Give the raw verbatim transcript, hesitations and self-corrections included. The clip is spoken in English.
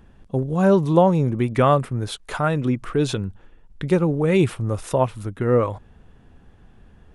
a wild longing to be gone from this kindly prison, to get away from the thought of the girl.